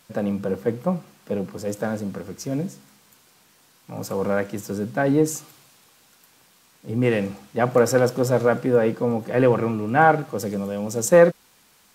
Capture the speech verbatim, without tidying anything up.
tan imperfecto, pero pues ahí están las imperfecciones. Vamos a borrar aquí estos detalles. Y miren, ya por hacer las cosas rápido, ahí como que ahí le borré un lunar, cosa que no debemos hacer.